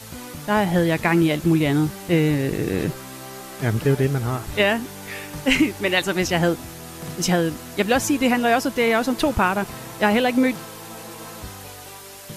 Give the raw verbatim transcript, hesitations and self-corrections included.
Der havde jeg gang i alt muligt andet. Øh... Jamen, det er jo det, man har. Ja, men altså, hvis jeg havde... Hvis jeg, havde... jeg vil også sige, det handler jo også, det er også om to parter. Jeg har heller ikke mødt